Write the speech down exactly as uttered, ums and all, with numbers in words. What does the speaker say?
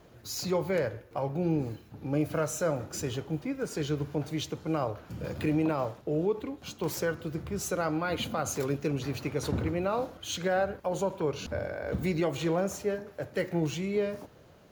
Se houver alguma infração que seja cometida, seja do ponto de vista penal, criminal ou outro, estou certo de que será mais fácil, em termos de investigação criminal, chegar aos autores. A videovigilância, a tecnologia